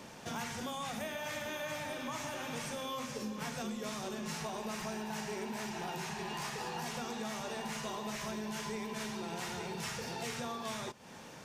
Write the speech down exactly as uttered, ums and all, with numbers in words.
از ماه محرم تو الان یاره با وفای ندیم من الان یاره با وفای ندیم من ای آقای